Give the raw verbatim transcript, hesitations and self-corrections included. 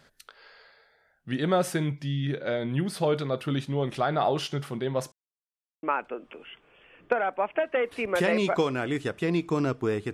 Wie immer sind die äh, News heute natürlich nur ein kleiner Ausschnitt von dem, was... Ποια είναι η εικόνα, αλήθεια, ποια είναι η εικόνα που έχετε?